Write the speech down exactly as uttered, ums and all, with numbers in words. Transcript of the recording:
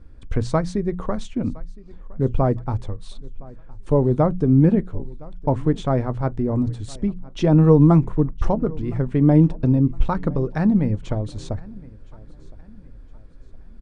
Precisely the question, replied Athos, for without the miracle of which I have had the honor to speak, General Monk would probably have remained an implacable enemy of Charles the Second.